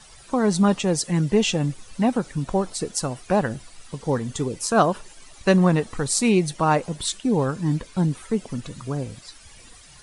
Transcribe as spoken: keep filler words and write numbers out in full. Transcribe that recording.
forasmuch as ambition never comports itself better, according to itself, than when it proceeds by obscure and unfrequented ways.